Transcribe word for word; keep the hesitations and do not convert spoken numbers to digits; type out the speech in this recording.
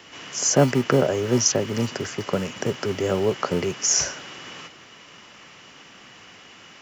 some people are even struggling to feel connected to their work colleagues